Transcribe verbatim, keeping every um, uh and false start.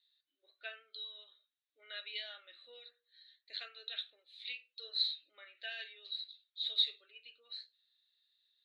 buscando una vida mejor, dejando atrás conflictos humanitarios, sociopolíticos,